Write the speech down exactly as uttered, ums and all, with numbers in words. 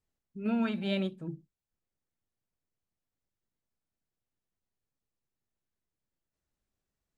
Muy bien, ¿y tú?